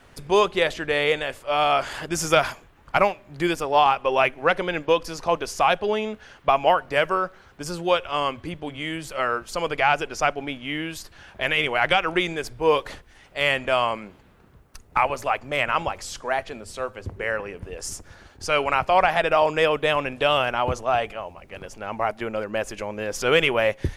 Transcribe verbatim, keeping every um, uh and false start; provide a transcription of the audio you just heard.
It's a book yesterday, and if, uh, this is a, I don't do this a lot, but like recommended books. This is called Discipling by Mark Dever. This is what um, people use, or some of the guys that disciple me used. And anyway, I got to reading this book, and um, I was like, man, I'm like scratching the surface barely of this. So when I thought I had it all nailed down and done, I was like, oh my goodness, now I'm about to do another message on this. So anyway,